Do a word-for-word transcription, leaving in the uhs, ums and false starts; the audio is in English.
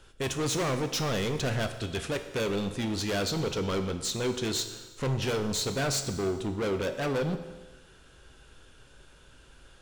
It was rather trying to have to deflect their enthusiasm at a moment's notice from Joan Sebastopol to Rhoda Ellen,